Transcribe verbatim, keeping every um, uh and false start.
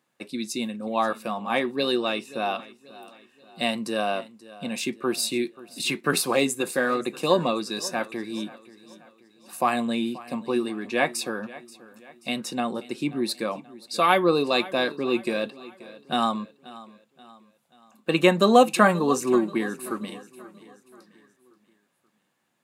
like you would see in a noir film. I really like that. And, uh, you know, she pursue, she persuades the Pharaoh to kill Moses after he finally completely rejects her, and to not let the Hebrews go. So I really like that, really good. Um, but again, the love triangle was a little weird for me.